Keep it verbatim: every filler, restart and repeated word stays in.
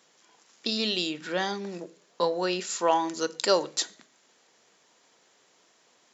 Billy ran away from the goat.